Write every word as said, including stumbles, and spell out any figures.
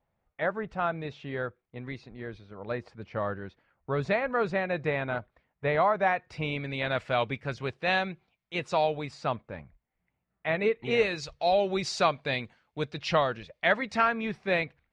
every time this year, in recent years as it relates to the Chargers, Roseanne, Roseannadanna, they are that team in the N F L because with them, it's always something. And it yeah. is always something with the Chargers. Every time you think